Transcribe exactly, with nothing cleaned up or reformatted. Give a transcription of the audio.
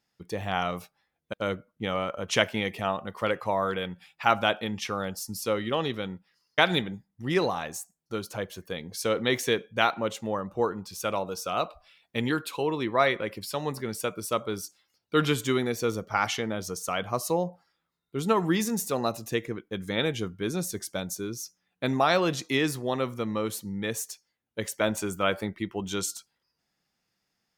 to have a, you know, a checking account and a credit card and have that insurance. And so you don't even, I didn't even realize those types of things. So it makes it that much more important to set all this up. And you're totally right. Like if someone's going to set this up as they're just doing this as a passion, as a side hustle, there's no reason still not to take advantage of business expenses. And mileage is one of the most missed expenses that I think people just